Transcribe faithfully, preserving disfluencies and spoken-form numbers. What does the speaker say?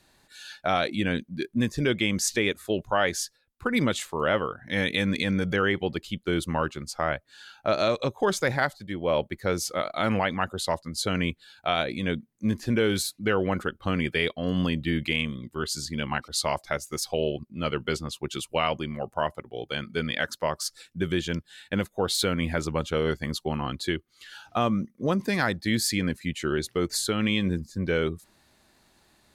Uh, you know, Nintendo games stay at full price pretty much forever, and in that they're able to keep those margins high. Uh, of course, they have to do well because uh, unlike Microsoft and Sony, uh, you know, Nintendo's they're a one-trick pony. They only do gaming versus, you know, Microsoft has this whole another business which is wildly more profitable than than the Xbox division, and of course, Sony has a bunch of other things going on too. Um, one thing I do see in the future is both Sony and Nintendo